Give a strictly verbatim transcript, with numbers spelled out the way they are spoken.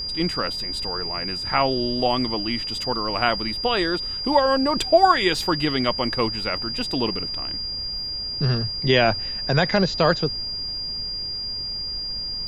interesting storyline is how long of a leash does Tortorella have with these players who are notorious for giving up on coaches after just a little bit of time. Mm-hmm. Yeah, and that kind of starts with